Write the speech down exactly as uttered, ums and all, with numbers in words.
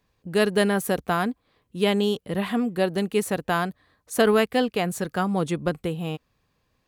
گردنہ سرطان یعنی رحم گردن کے سرطان سروایکل کینسر کا موجب بنتے ہیں۔